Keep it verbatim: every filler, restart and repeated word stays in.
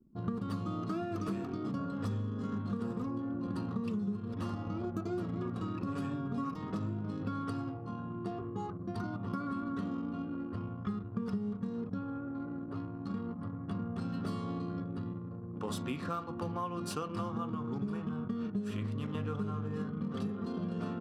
Pospíchám pomalu, co noha nohu mine, všichni mě dohnali jen ty.